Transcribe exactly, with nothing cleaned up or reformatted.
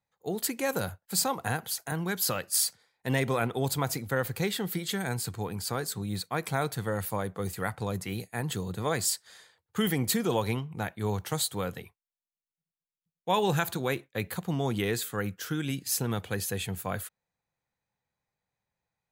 all together for some apps and websites. Enable an automatic verification feature, and supporting sites will use iCloud to verify both your Apple I D and your device, proving to the logging that you're trustworthy. While we'll have to wait a couple more years for a truly slimmer PlayStation five,